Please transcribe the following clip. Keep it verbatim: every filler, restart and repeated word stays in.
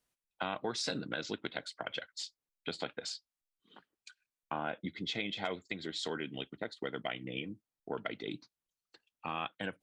uh, or send them as Liquitex projects, just like this. Uh, you can change how things are sorted in Liquitex, whether by name or by date. Uh, and of